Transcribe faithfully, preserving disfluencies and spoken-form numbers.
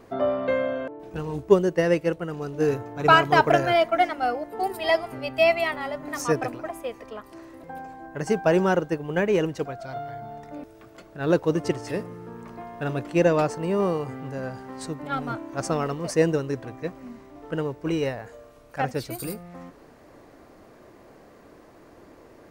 நம்ம உப்பு வந்து தேவைக்கேற்ப நம்ம வந்து பார்த்து அப்புறமே கூட நம்ம உப்பும் மிளகும் தேவையான அளவுக்கு நம்ம அப்புறம் கூட சேர்த்துக்கலாம். கடைசி பரிமாறதுக்கு முன்னாடி எலுமிச்சை பழச்சாறு நல்லா கொதிச்சிருச்சு. இப்போ நம்ம கீரை வாசனையும் இந்த சூப் ரசம் வாடமும் சேர்ந்து வந்துகிட்டு இருக்கு. இப்போ நம்ம புளியை கரைச்சி வச்ச புளி